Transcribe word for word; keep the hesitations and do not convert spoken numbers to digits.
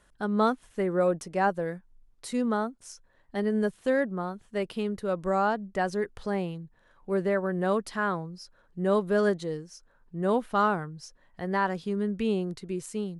A month they rode together, two months, and in the third month they came to a broad desert plain where there were no towns, no villages, no farms, and not a human being to be seen.